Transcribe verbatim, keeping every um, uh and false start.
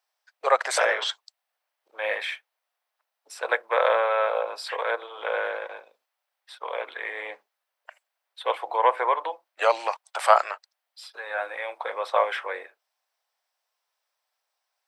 دورك تسأل يا يوسف. ماشي، اسألك بقى سؤال آه، سؤال ايه سؤال في الجغرافيا برضو، يلا اتفقنا. بس يعني ايه ممكن يبقى صعب شوية.